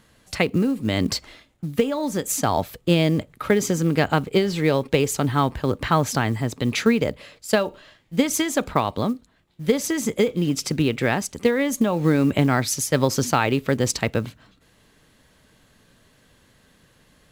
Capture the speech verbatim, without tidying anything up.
type movement veils itself in criticism of Israel based on how Palestine has been treated. So this is a problem. This is, it needs to be addressed. There is no room in our civil society for this type of